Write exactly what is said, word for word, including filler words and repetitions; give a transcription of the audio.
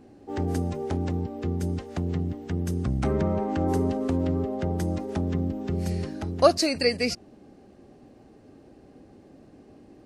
ocho y treinta y